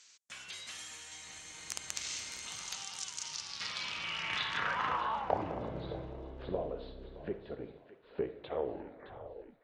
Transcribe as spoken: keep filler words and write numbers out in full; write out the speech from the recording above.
Flawless victory. Fatality.